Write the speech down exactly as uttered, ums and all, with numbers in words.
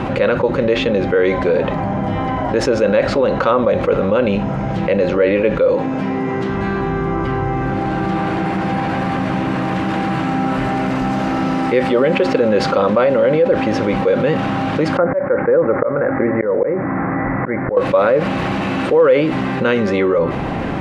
Mechanical condition is very good. This is an excellent combine for the money and is ready to go. If you're interested in this combine or any other piece of equipment, please contact our sales department at three oh eight, three four five, four eight nine zero.